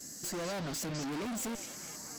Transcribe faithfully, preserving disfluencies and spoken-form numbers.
Ciudadanos sin violencia.